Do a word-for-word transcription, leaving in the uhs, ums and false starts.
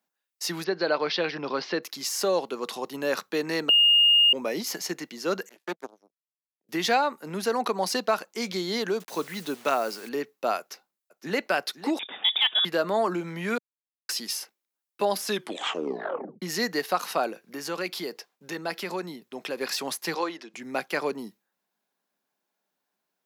Si vous êtes à la recherche d'une recette qui sort de votre ordinaire penne au maïs, cet épisode est fait pour vous. Déjà, nous allons commencer par égayer le produit de base, les pâtes. Les pâtes courtes, évidemment, le mieux exercice. Pensez pour utiliser des farfales, des orecchiettes, des macaronis, donc la version stéroïde du macaroni.